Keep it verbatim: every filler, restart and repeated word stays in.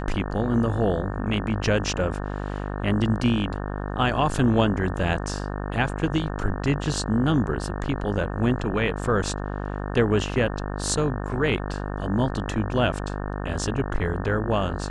people in the whole may be judged of, and indeed, I often wondered that, after the prodigious numbers of people that went away at first, there was yet so great a multitude left, as it appeared there was.